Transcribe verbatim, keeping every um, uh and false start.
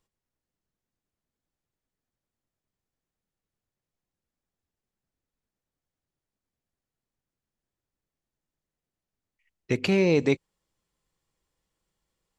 ¿De qué, de